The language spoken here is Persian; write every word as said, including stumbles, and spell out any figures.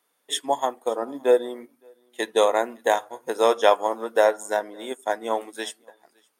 ما همکارانی داریم که دارن ده‌ها هزار جوان رو در زمینه فنی آموزش میدن.